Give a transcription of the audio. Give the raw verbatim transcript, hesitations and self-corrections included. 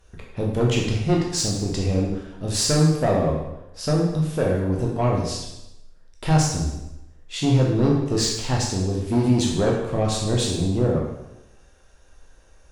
had ventured to hint something to him of some fellow, some affair with an artist. Casting. She had linked this casting with Vivi's Red Cross nursing in Europe.